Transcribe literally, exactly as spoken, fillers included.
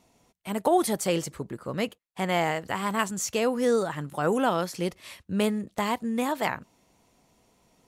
han er god til at tale til publikum, ikke? Han, er, han har sådan en skævhed, og han vrøvler også lidt, men der er et nærvær.